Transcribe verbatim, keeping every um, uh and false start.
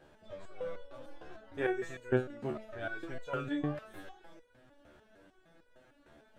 Yeah, this is really good. Yeah, it's been charging.